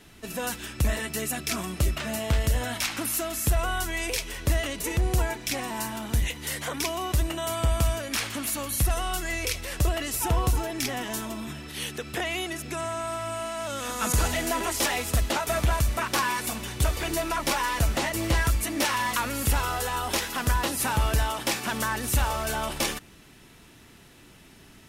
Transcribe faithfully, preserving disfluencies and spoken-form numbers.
The better days are gonna get better. I'm so sorry that it didn't work out. I'm moving on. I'm so sorry, but it's over now. The pain is gone. I'm putting on my shades to cover up my eyes. I'm jumping in my ride. I'm heading out tonight. I'm solo. I'm riding solo. I'm riding solo.